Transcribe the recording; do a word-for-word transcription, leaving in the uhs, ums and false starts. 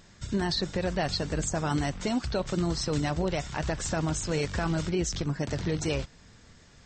Наша перадача адрасаваная тым, хто апынуўся ў няволі, а таксама сваякам і блізкім гэтых людзей.